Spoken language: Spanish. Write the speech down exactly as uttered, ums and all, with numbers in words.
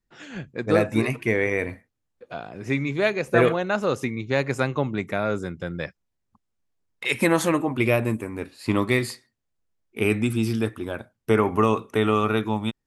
Te la Entonces, tienes que ver. ah, ¿significa que están Pero buenas o significa que están complicadas de entender? es que no son complicadas de entender, sino que es, es difícil de explicar. Pero, bro, te lo recomiendo.